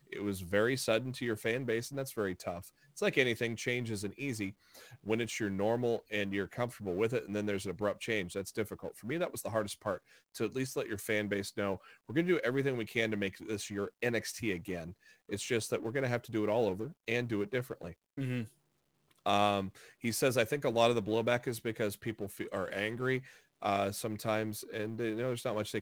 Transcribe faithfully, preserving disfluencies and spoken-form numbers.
It was very sudden to your fan base, and that's very tough. It's like anything, change isn't easy. When it's your normal and you're comfortable with it, and then there's an abrupt change, that's difficult. For me, that was the hardest part, to at least let your fan base know we're going to do everything we can to make this your N X T again. It's just that we're going to have to do it all over and do it differently. Mm-hmm. Um, he says, I think a lot of the blowback is because people feel, are angry uh, sometimes, and you know, there's not much they